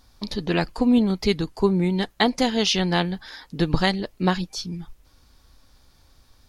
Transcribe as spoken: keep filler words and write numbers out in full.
de la communauté de communes interrégionale de Bresles Maritimes.